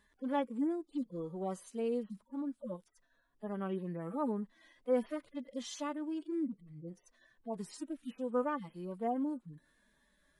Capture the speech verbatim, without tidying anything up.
And like real people who are slaves of common thoughts that are not even their own, they affected a shadowy independence by the superficial variety of their movement.